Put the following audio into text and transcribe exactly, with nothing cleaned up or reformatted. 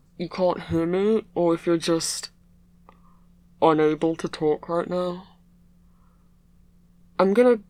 you can't hear me, or if you're just unable to talk right now. I'm gonna